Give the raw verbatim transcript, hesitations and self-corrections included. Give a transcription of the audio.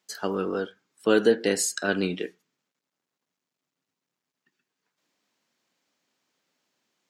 However, further tests are needed.